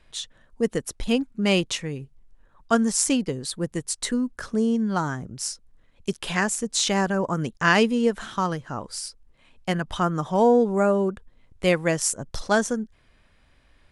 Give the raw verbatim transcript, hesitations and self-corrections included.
with its pink may tree, on the cedars with its two clean limes. It casts its shadow on the ivy of hollyhocks, and upon the whole road there rests a pleasant